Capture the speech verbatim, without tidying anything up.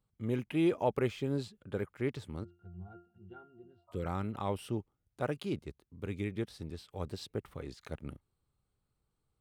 Military operations ڈائریکٹوریٹس منٛز خٔدمات انجام دِنس دوران آو سُہ ترقی دِتھ بریگیڈیر سٕنٛدِس عہدس پٮ۪ٹھ فٲیض کرنہٕ۔